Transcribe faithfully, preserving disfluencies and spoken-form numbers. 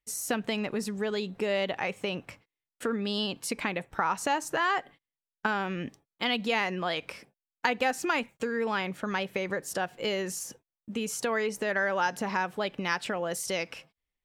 something that was really good, I think, for me to kind of process that. Um, and again, like, I guess my through line for my favorite stuff is these stories that are allowed to have like naturalistic